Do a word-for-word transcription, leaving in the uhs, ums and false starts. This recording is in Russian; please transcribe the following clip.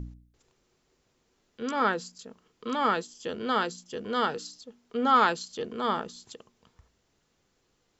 настя настя настя настя настя настя